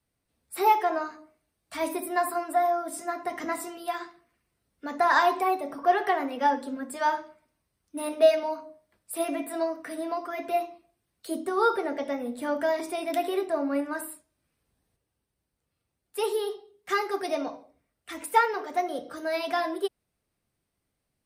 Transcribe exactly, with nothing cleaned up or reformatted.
さやかの大切な存在を失った悲しみや、また会いたいと心から願う気持ちは、年齢も性別も国も超えて、きっと多くの方に共感していただけると思います。ぜひ、韓国でも、たくさんの方にこの映画を見て